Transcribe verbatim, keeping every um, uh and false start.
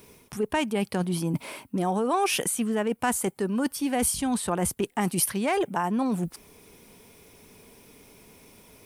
Vous ne pouvez pas être directeur d'usine. Mais en revanche, si vous n'avez pas cette motivation sur l'aspect industriel, bah non, vous